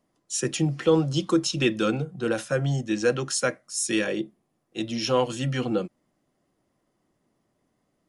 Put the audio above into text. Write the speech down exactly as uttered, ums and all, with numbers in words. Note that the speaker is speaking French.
C'est une plante dicotylédone de la famille des Adoxaceae et du genre Viburnum.